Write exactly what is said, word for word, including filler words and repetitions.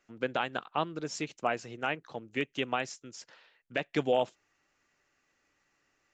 Und wenn da eine andere Sichtweise hineinkommt, wird dir meistens weggeworfen,